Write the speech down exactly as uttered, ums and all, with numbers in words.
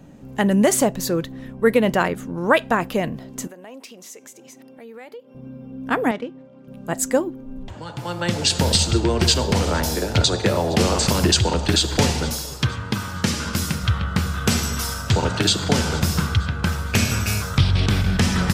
And in this episode, we're going to dive right back in to the nineteen sixties. Are you ready? I'm ready. Let's go. My, my main response to the world is not one of anger. As I get older, I find it's one of disappointment. One of disappointment.